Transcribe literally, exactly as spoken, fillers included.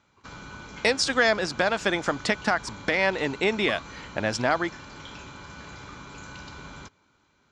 Instagram is benefiting from TikTok's ban in India and has now re